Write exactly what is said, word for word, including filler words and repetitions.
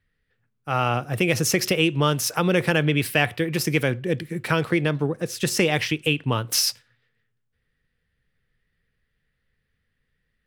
Uh, I think I said six to eight months. I'm going to kind of maybe factor, just to give a, a concrete number, let's just say actually eight months.